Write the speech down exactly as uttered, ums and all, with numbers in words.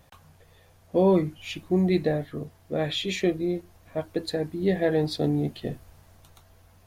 هوی شکوندی در رو، وحشی شدی؟ حق طبیعی هر انسانیه که